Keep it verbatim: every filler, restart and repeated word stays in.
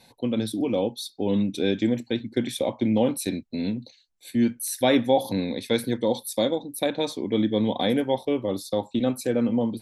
aufgrund eines Urlaubs und äh, dementsprechend könnte ich so ab dem neunzehnten für zwei Wochen, ich weiß nicht, ob du auch zwei Wochen Zeit hast oder lieber nur eine Woche, weil es ja auch finanziell dann immer ein